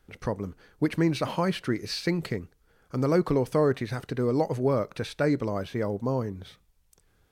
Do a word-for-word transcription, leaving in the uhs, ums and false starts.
problem, which means the high street is sinking, and the local authorities have to do a lot of work to stabilise the old mines.